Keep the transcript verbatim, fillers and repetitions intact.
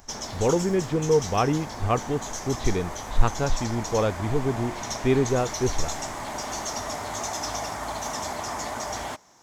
বড়দিনের জন্য বাড়ি ঝাড়পোছ করছিলেন শাঁখা সিঁদুর পরা গৃহবধূ তেরেজা তেসরা।